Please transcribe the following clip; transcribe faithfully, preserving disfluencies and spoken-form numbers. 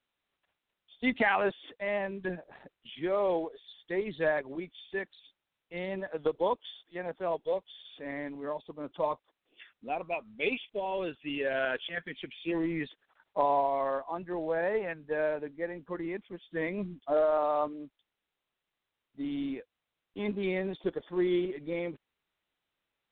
Steve Callis and Joe Stazak, week six in the books, the N F L books, and we're also going to talk a lot about baseball as the uh, championship series are underway, and uh, they're getting pretty interesting. Um, the Indians took a three-game